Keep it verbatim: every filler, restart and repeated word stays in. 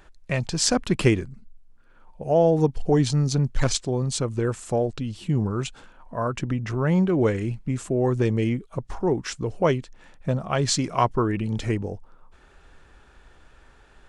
antisepticated. All the poisons and pestilence of their faulty humors are to be drained away before they may approach the white and icy operating table.